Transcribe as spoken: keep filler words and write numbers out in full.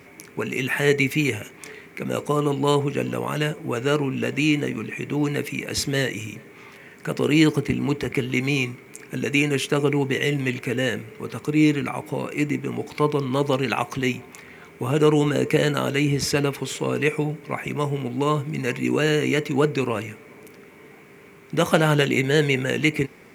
والإلحاد فيها، كما قال الله جل وعلا: وذروا الذين يلحدون في أسمائه، كطريقة المتكلمين الذين اشتغلوا بعلم الكلام وتقرير العقائد بمقتضى النظر العقلي، وهدروا ما كان عليه السلف الصالح رحمهم الله من الرواية والدراية. دخل على الإمام مالك